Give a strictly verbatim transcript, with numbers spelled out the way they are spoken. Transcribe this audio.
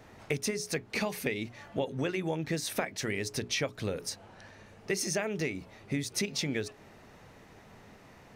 It is to coffee what Willy Wonka's factory is to chocolate. This is Andy, who's teaching us